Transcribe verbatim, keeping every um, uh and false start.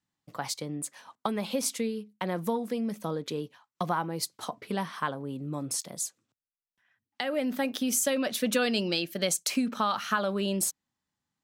questions on the history and evolving mythology of our most popular Halloween monsters. Owen, thank you so much for joining me for this two-part Halloween